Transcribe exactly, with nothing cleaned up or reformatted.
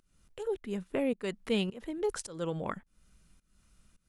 It would be a very good thing if I mixed a little more.